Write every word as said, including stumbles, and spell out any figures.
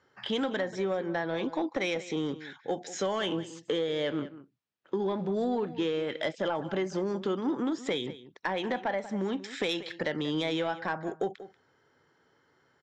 Aqui no Brasil eu ainda não encontrei, assim, opções, é, o hambúrguer, é, sei lá, um presunto, não, não sei. Ainda parece muito fake pra mim, aí eu acabo optando